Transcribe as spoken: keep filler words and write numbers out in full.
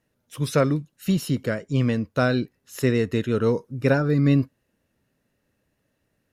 Su salud física y mental se deterioró gravemente.